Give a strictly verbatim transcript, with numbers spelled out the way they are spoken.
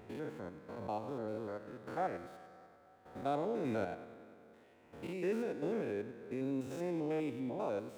different from other kinds. Not only that, he isn't limited in the same way he was